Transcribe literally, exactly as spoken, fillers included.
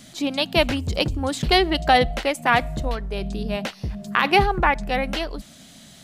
जीने के बीच एक मुश्किल विकल्प के साथ छोड़ देती है। आगे हम बात करेंगे उस